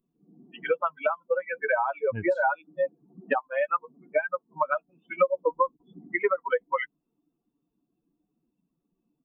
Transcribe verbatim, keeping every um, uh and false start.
Κυρίως να μιλάμε τώρα για τη Real, η οποία Real είναι για μένα προσωπικά ένα από τους μεγαλύτερους σύλλογους στον κόσμο. Η Liverpool έχει πολύ.